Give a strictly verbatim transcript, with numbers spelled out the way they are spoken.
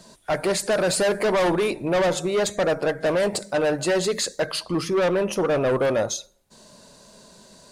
Aquesta recerca va obrir noves vies per a tractaments analgèsics exclusivament sobre neurones.